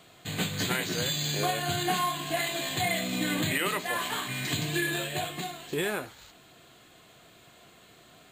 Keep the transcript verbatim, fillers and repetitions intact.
It's nice, eh? Yeah. Beautiful. Yeah.